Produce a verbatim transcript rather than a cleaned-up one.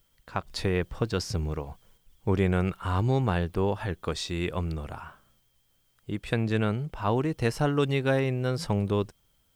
각처에 퍼졌으므로 우리는 아무 말도 할 것이 없노라. 이 편지는 바울이 데살로니가에 있는 성도